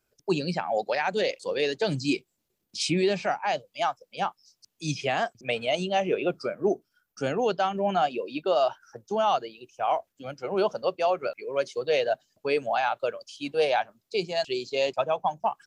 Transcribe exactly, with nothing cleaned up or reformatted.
不影响我国家队所谓的政绩，其余的事儿爱怎么样怎么样。以前每年应该是有一个准入，准入当中呢有一个很重要的一个条，因为准入有很多标准，比如说球队的规模呀、各种梯队呀什么，这些是一些条条框框。